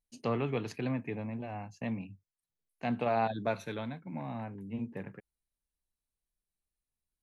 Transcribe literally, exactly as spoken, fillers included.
todos los goles que le metieron en la semi, tanto al Barcelona como al Inter.